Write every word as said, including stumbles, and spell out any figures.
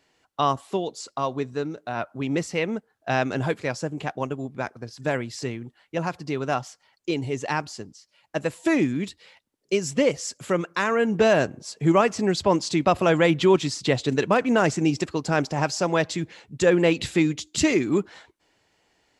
Our thoughts are with them. Uh, we miss him, um, and hopefully our Seven Cat Wonder will be back with us very soon. You'll have to deal with us in his absence. Uh, the food is this from Aaron Burns, who writes in response to Buffalo Ray George's suggestion that it might be nice in these difficult times to have somewhere to donate food to.